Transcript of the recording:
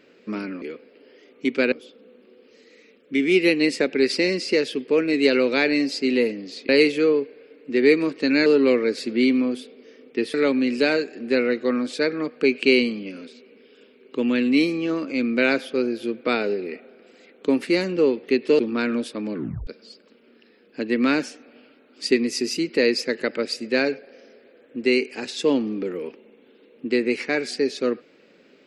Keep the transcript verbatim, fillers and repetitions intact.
mano. Y para vivir en esa presencia supone dialogar en silencio. Para ello debemos tener todo lo recibimos, de la humildad de reconocernos pequeños, como el niño en brazos de su padre, confiando que todas sus manos amorosas. Además, se necesita esa capacidad de asombro, de dejarse sorprender.